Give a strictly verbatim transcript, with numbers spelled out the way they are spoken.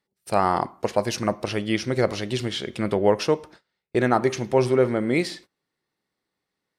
θα προσπαθήσουμε να προσεγγίσουμε και θα προσεγγίσουμε σε εκείνο το workshop, είναι να δείξουμε πώς δουλεύουμε εμείς